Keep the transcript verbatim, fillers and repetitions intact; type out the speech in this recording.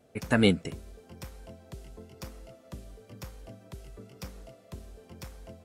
directamente.